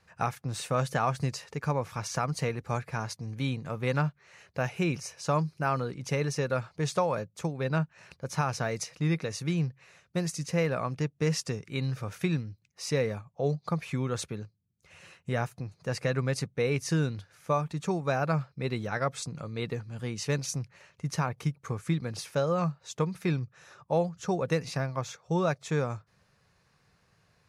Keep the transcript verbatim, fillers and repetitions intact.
Aftens første afsnit, det kommer fra samtale-podcasten Vin og Venner, der helt som navnet italesætter består af to venner, der tager sig et lille glas vin, mens de taler om det bedste inden for film, serier og computerspil. I aften der skal du med tilbage i tiden, for de to værter, Mette Jacobsen og Mette Marie Svendsen, de tager et kig på filmens fader, stumfilm, og to af den genres hovedaktører,